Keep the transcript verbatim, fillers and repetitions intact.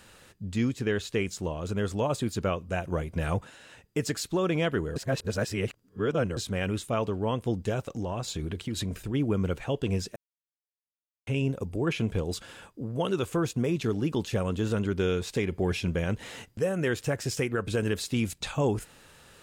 due to their state's laws, and there's lawsuits about that right now. It's exploding everywhere. As I see a nurse man who's filed a wrongful death lawsuit accusing three women of helping his pain abortion pills, one of the first major legal challenges under the state abortion ban. Then there's Texas State Representative Steve Toth,